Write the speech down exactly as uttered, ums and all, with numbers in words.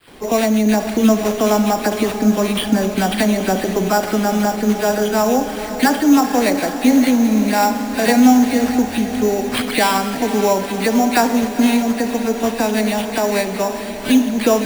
Pokolenie na wspólnopotola ma takie symboliczne znaczenie, dlatego bardzo nam na tym zależało. Na tym ma polegać? Między innymi na remoncie sufitu, ścian, podłogi, demontażu istniejącego wyposażenia stałego i budowie